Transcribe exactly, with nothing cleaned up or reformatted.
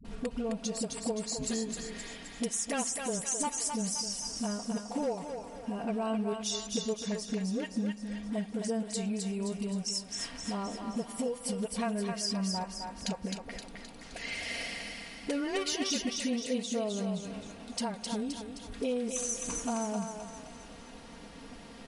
Book launches, of course, to discuss the substance, uh, the core uh, around which the book has been written, and present to you, the audience, uh, the thoughts of the panelists on that topic. The relationship between Israel and Turkey is uh,